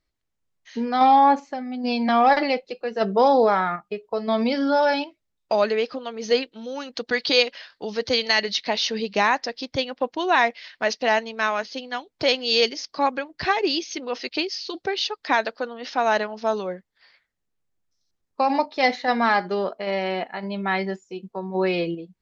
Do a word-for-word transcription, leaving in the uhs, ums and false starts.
Nossa, menina, olha que coisa boa. Economizou, hein? Olha, eu economizei muito, porque o veterinário de cachorro e gato aqui tem o popular, mas para animal assim não tem, e eles cobram caríssimo. Eu fiquei super chocada quando me falaram o valor. Como que é chamado, é, animais assim como ele?